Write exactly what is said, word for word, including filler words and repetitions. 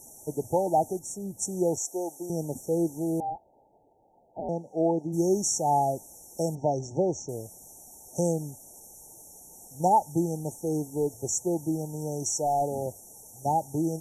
for the bold. I could see Tio still being the favorite and or the A side and vice versa. Him not being the favorite but still being the A side, or not being